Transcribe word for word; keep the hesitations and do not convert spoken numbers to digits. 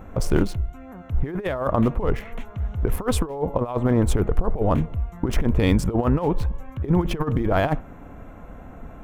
clusters. Here they are on the push. The first row allows me to insert the purple one, which contains the one note in whichever beat I act.